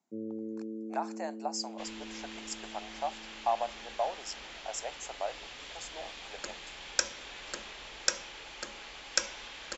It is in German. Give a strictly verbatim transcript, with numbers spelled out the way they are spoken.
Nach der Entlassung aus britischer Kriegsgefangenschaft arbeitete Baudissin als Rechtsanwalt in Gütersloh und Clement.